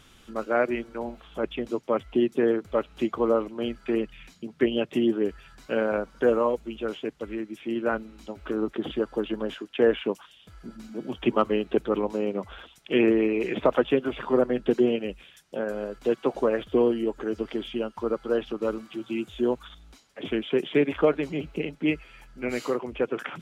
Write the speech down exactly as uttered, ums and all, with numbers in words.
magari non facendo partite particolarmente impegnative, eh, però vincere sei partite di fila non credo che sia quasi mai successo, ultimamente perlomeno, e, e sta facendo sicuramente bene. Eh, detto questo, io credo che sia ancora presto dare un giudizio. Se, se, se ricordi i miei tempi, non è ancora cominciato il